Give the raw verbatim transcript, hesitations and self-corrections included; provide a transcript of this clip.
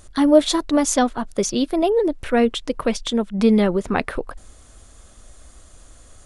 I will shut myself up this evening and approach the question of dinner with my cook.